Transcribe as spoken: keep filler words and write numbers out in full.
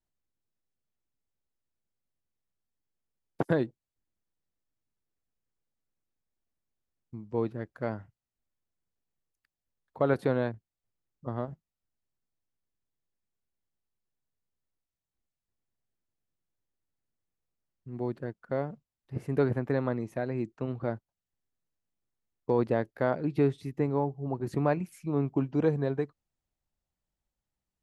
Ay, Boyacá. ¿Cuál opción es? Ajá. Boyacá. Siento que está entre Manizales y Tunja. Boyacá. Uy, yo sí tengo como que soy malísimo en cultura general de